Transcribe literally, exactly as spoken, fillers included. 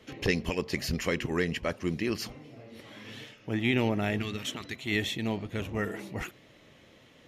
playing politics and try to arrange backroom deals. Well, you know, and I know that's not the case, you know, because we're we're